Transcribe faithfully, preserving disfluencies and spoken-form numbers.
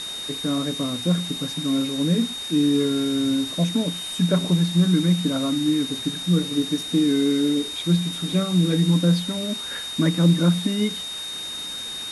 avec un réparateur qui est passé dans la journée. Et euh, franchement, super professionnel, le mec, il a ramené, parce que du coup, moi, je voulais tester, euh, je sais pas si tu te souviens, mon alimentation, ma carte graphique.